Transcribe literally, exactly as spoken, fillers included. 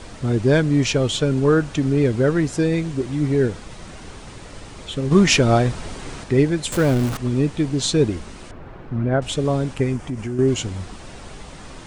By them you shall send word to me of everything that you hear. So Hushai, David's friend, went into the city when Absalom came to Jerusalem.